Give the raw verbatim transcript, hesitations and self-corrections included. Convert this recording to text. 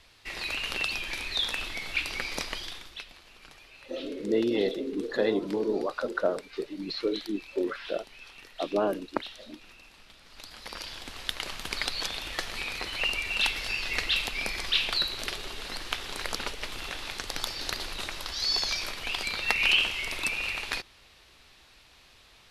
Mayor Michael Muru wakakambye imisozi kurusha abandi.